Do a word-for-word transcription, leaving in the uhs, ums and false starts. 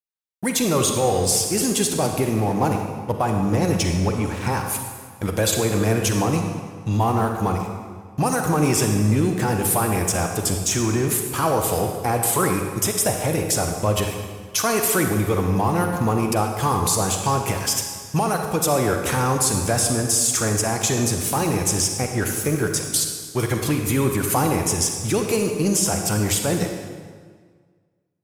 Reaching those goals isn't just about getting more money, but by managing what you have. And the best way to manage your money? Monarch Money. Monarch Money is a new kind of finance app that's intuitive, powerful, ad-free, and takes the headaches out of budgeting. Try it free when you go to monarch money dot com slash podcast. Monarch puts all your accounts, investments, transactions, and finances at your fingertips. With a complete view of your finances, you'll gain insights on your spending.